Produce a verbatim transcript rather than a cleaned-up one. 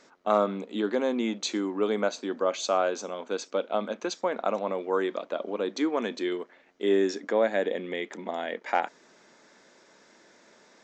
Um, you're going to need to really mess with your brush size and all of this, but um, at this point I don't want to worry about that. What I do want to do is go ahead and make my path.